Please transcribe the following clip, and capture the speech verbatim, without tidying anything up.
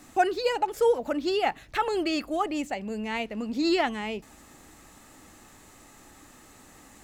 คนเหี้ยต้องสู้กับคนเหี้ยถ้ามึงดีกูก็ดีใส่มึงไงแต่มึงเหี้ยไง